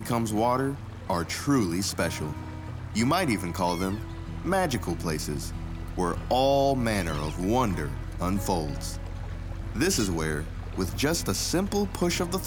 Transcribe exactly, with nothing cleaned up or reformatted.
becomes water are truly special. You might even call them magical places, where all manner of wonder unfolds. This is where, with just a simple push of the